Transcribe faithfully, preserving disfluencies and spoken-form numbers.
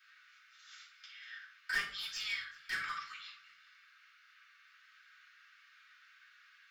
Комедия «Домовой».